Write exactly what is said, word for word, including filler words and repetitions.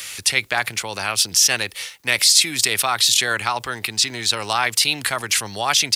to take back control of the House and Senate next Tuesday. Fox's Jared Halpern continues our live team coverage from Washington.